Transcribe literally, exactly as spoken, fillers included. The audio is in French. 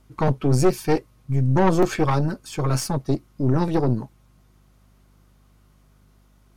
quant aux effets du benzofurane sur la santé ou l'environnement.